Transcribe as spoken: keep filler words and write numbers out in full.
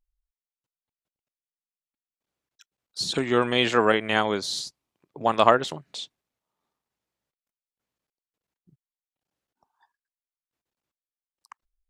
So your major right now is one of the hardest ones?